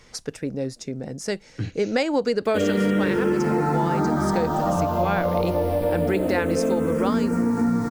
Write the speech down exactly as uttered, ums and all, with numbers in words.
between those two men. So it may well be that Boris Johnson is quite happy to have a widened scope for this inquiry and bring down his former rival.